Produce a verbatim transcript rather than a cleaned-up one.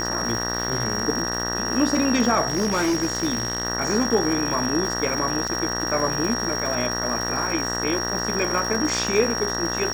sabe? Uhum. Não seria um déjà vu, mas assim, às vezes eu tô ouvindo uma música, era uma música que eu escutava muito naquela época lá atrás, e eu consigo lembrar até do cheiro que eu sentia